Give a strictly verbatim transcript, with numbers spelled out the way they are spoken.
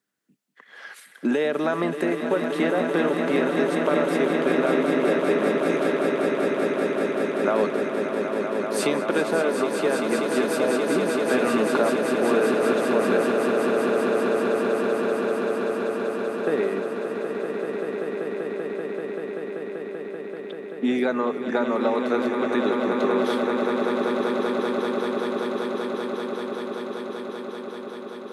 Leer la mente de cualquiera, pero pierdes para siempre la habilidad de mentir. La otra. Siempre sabes lo que alguien piensa de ti, pero nunca puedes responder. Sí. Y ganó, ganó la otra cincuenta y dos punto dos.